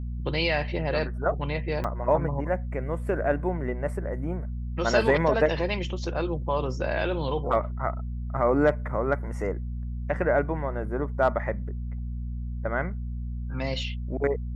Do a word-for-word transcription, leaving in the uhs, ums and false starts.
اغنيه فيها ما راب، بالظبط. اغنيه فيها ما ما هو اما هو مديلك نص الالبوم للناس القديمه. ما نص انا الالبوم زي ما قلت الثلاث لك. اغاني مش نص الالبوم خالص، ده اقل من ربعه. هقول لك هقول لك مثال. اخر البوم هو نزله بتاع بحبك، تمام. ماشي. و...